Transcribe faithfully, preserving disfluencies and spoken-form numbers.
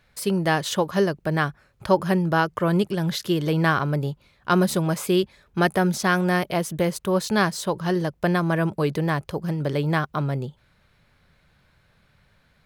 ꯁꯤꯡꯗ ꯁꯣꯛꯍꯜꯂꯛꯄꯅ ꯊꯣꯛꯍꯟꯕ ꯀ꯭ꯔꯣꯅꯤꯛ ꯂꯪꯁꯀꯤ ꯂꯥꯏꯅꯥ ꯑꯃꯅꯤ ꯑꯃꯁꯨꯡ ꯃꯁꯤ ꯃꯇꯝ ꯁꯥꯡꯅ ꯑꯦꯁꯕꯦꯁꯇꯣꯁꯅ ꯁꯣꯛꯍꯜꯂꯛꯄꯅ ꯃꯔꯝ ꯑꯣꯏꯗꯨꯅ ꯊꯣꯛꯍꯟꯕ ꯂꯥꯏꯅꯥ ꯑꯃꯅꯤ꯫